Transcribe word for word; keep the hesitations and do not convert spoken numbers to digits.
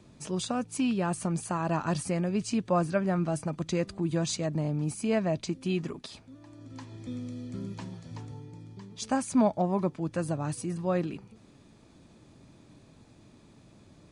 Slušalci, ja sam Sara Arsenović i pozdravljam vas na početku još jedne emisije Večiti i drugi. Šta smo ovoga puta za vas izdvojili?